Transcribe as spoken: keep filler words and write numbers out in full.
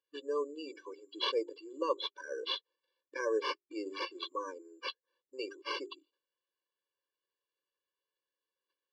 There's no need for him to say that he loves Paris. Paris is his mind's natal city.